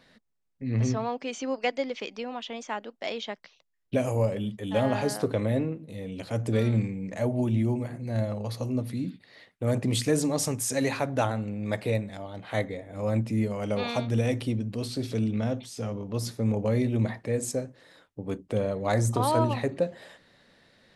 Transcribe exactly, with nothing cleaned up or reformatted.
بس هما مهم. ممكن يسيبوا بجد اللي في ايديهم عشان يساعدوك بأي شكل. لا هو ال- ف اللي انا لاحظته كمان، يعني اللي خدت بالي مم. من اول يوم احنا وصلنا فيه، لو انت مش لازم اصلا تسألي حد عن مكان او عن حاجة، او انت لو حد مم. لقاكي بتبصي في المابس او بتبصي في الموبايل ومحتاسة وبت... وعايزة توصلي اه. لحتة،